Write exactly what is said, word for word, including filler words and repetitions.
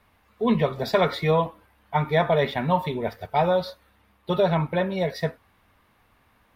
Un joc de selecció en què apareixen nou figures tapades, totes amb premi excepte